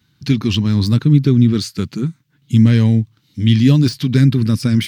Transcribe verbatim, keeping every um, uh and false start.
tylko że mają znakomite uniwersytety i mają miliony studentów na całym świecie.